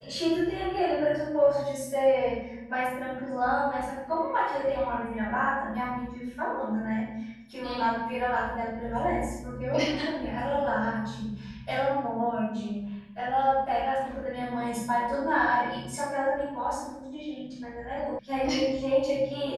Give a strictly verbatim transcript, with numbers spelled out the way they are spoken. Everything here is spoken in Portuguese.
Cheeto tem aquele pressuposto de ser mais tranquilão, né? Só que como a Matilda tem um lado vira-lata, minha mãe vive falando, né? Que o lado Uhum. vira-lata dela prevalece. Porque ô, bicha, minha, ela late, ela morde, ela pega as roupas da minha mãe, espalha tudo na área. E, só que ela também gosta muito de gente, mas ela é louca. Que aí vem gente aqui